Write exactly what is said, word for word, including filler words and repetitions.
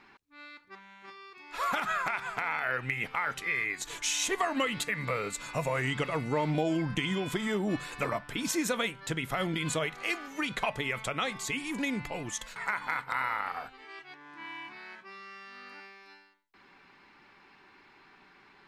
Ha ha ha, me hearties, shiver my timbers, have I got a rum old deal for you? There are pieces of eight to be found inside every copy of tonight's Evening Post. Ha ha ha!